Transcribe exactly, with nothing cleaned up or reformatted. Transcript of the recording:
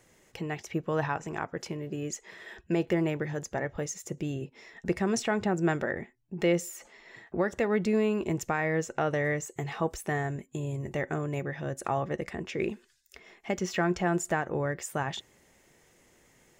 connect people to housing opportunities, make their neighborhoods better places to be. Become a Strong Towns member. This work that we're doing inspires others and helps them in their own neighborhoods all over the country. Head to strong towns dot org slash